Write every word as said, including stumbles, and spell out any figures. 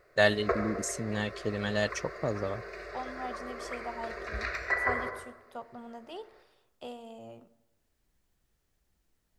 Türklerle ilgili isimler, kelimeler çok fazla var. Onun haricinde bir şey daha ekleyeyim. Sadece Türk toplumunda değil, ee,